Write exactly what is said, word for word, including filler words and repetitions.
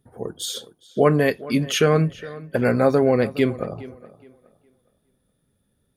ports, one at Incheon and another one at Gimpo.